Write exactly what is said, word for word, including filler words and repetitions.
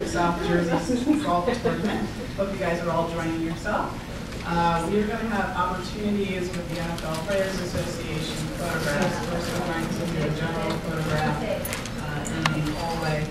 South Jersey Golf Tournament. Hope you guys are all joining yourself. Uh, we are going to have opportunities with the N F L Players Association photographs. First, we're going to do a general photograph uh, in the hallway.